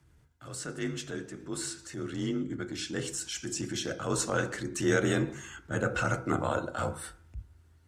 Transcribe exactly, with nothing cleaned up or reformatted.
Außerdem stellte Buss Theorien über geschlechtsspezifische Auswahlkriterien bei der Partnerwahl auf.